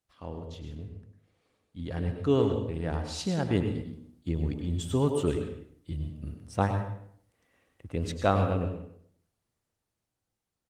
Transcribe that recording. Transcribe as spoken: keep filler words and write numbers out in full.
头前，伊安尼讲底下下面伊，因为因所做，因毋知。顶一工咱